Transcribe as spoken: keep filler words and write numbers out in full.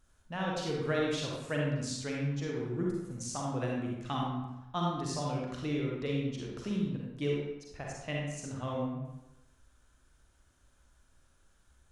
Now to your grave shall friend and stranger, with ruth and son will then be come, undishonoured, clear of danger, clean of guilt, past hence and home.